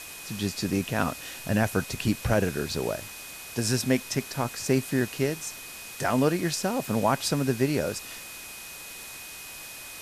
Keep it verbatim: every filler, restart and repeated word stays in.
messages to the account, an effort to keep predators away. Does this make TikTok safe for your kids? Download it yourself and watch some of the videos.